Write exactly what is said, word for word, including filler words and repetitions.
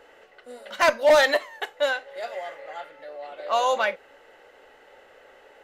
I have one. You have a lot of lavender water. Oh my.